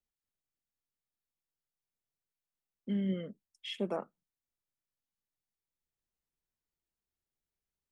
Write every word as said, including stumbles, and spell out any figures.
嗯，是的。